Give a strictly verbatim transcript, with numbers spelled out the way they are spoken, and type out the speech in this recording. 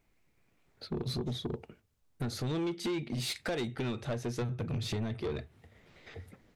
そうそうそう。その道しっかり行くの大切だったかもしれないけどね。